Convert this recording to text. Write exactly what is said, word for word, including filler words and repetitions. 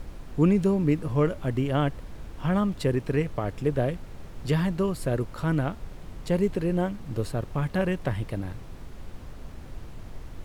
ᱩᱱᱤ ᱫᱚ ᱢᱤᱫᱦᱚᱲ ᱟᱹᱰᱤ ᱟᱸᱴ ᱦᱟᱲᱟᱢ ᱪᱚᱨᱤᱛ ᱨᱮ ᱯᱟᱴᱷ ᱞᱮᱫᱟᱭ, ᱡᱟᱦᱟᱸᱭ ᱫᱚ ᱥᱟᱦᱨᱩᱠᱷ ᱠᱷᱟᱱ ᱟᱜ ᱪᱚᱨᱤᱛ ᱨᱮᱱᱟᱜ ᱫᱚᱥᱟᱨ ᱯᱟᱦᱴᱟ ᱨᱮ ᱛᱟᱦᱮᱸ ᱠᱟᱱᱟ ᱾